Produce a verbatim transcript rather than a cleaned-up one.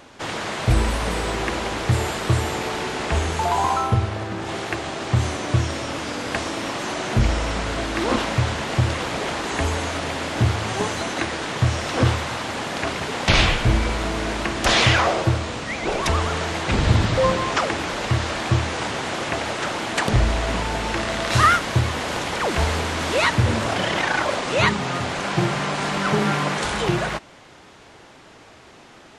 Yep.